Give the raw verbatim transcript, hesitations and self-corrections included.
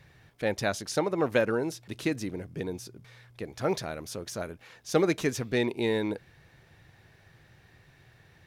Fantastic. Some of them are veterans. The kids even have been in, I'm getting tongue-tied, I'm so excited. Some of the kids have been in